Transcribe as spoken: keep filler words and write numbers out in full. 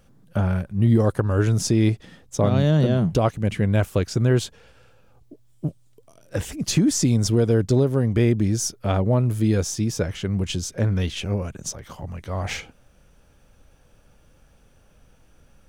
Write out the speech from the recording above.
uh, New York Emergency. It's on oh, yeah, a yeah. documentary on Netflix. And there's, I think, two scenes where they're delivering babies, uh, one via C-section, which is, and they show it. It's like, oh my gosh.